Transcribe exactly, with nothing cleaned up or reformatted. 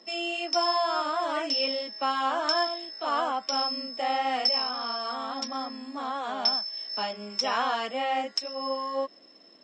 വായിൽ പാൽ പാപം തരാമമ്മ പഞ്ചാര ചോ